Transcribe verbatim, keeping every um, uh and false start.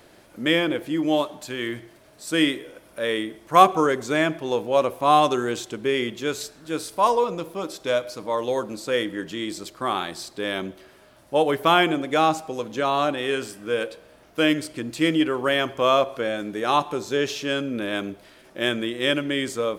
Men, if you want to see a proper example of what a father is to be, just, just follow in the footsteps of our Lord and Savior, Jesus Christ. And what we find in the Gospel of John is that things continue to ramp up, and the opposition and, and the enemies of